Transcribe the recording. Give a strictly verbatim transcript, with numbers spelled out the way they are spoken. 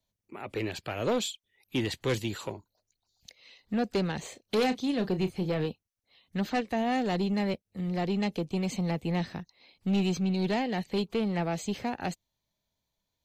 apenas para dos, y después dijo: No temas, he aquí lo que dice Yahvé. No faltará la harina, de, la harina que tienes en la tinaja, ni disminuirá el aceite en la vasija hasta